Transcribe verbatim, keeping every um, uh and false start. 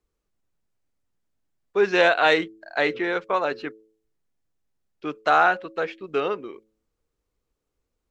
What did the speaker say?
Pois é, aí, aí que eu ia falar, tipo, tu tá, tu tá estudando.